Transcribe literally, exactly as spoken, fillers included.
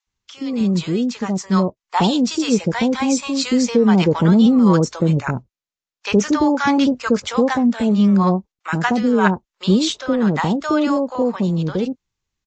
きゅうねんじゅういちがつの第一次世界大戦終戦までこの任務を務めた。鉄道管理局長官退任後、マカドゥは民主党の大統領候補に戻り、